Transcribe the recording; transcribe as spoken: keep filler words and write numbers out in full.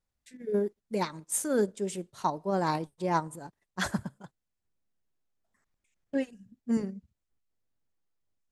是两次就是跑过来这样子。对，嗯